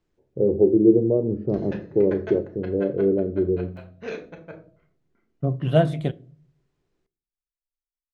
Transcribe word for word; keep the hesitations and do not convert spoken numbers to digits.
E, hobilerin var mı şu an aktif olarak yaptığın veya eğlencelerin? Çok güzel fikir.